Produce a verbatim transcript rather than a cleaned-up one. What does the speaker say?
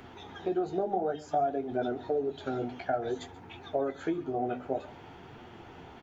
It was no more exciting than an overturned carriage or a tree blown across.